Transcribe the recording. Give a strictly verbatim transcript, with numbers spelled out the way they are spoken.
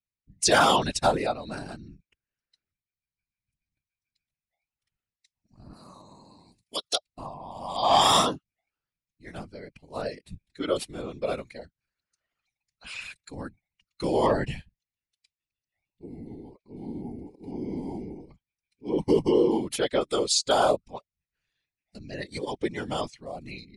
Down, Italiano man! Oh, what the? Oh, you're not very polite. Kudos, Moon, but I don't care. Ah, Gord. Gord! Ooh, ooh, ooh. Ooh, check out those style points. The minute you open your mouth, Rodney,